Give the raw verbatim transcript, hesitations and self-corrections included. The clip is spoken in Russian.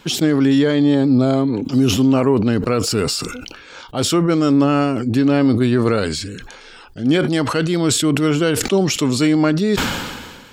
влияние на международные процессы, особенно на динамику Евразии. Нет необходимости утверждать в том, что взаимодействие